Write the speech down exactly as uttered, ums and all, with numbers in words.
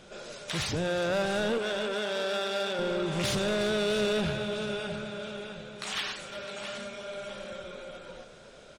حسين حسين